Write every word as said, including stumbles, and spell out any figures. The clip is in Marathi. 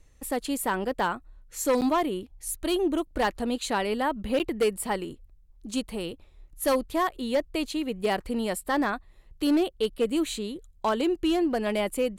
प्रवासाची सांगता सोमवारी स्प्रिंग ब्रूक प्राथमिक शाळेला भेट देत झाली, जिथे चौथ्या इयत्तेची विद्यार्थिनी असताना तिने एके दिवशी ऑलिंपियन बनण्याचे